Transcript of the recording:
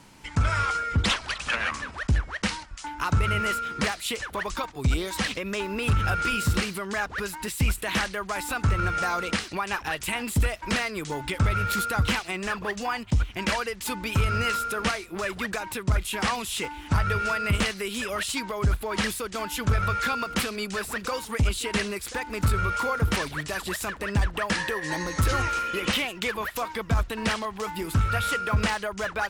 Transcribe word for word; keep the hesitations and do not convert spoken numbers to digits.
I've been in this rap shit for a couple years. It made me a beast, leaving rappers deceased. I had to write something about it. Why not a ten-step manual? Get ready to start counting. Number one, in order to be in this the right way, you got to write your own shit. I don't wanna hear that he or she wrote it for you, so don't you ever come up to me with some ghostwritten shit and expect me to record it for you. That's just something I don't do. Number two, you can't give a fuck about the number of views. That shit don't matter about